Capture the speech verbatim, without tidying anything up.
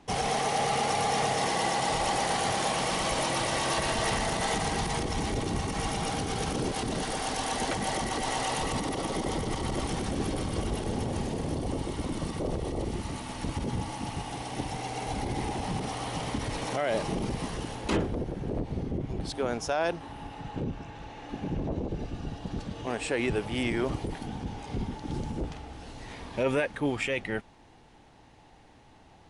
All right, let's go inside. I want to show you the view of that cool shaker.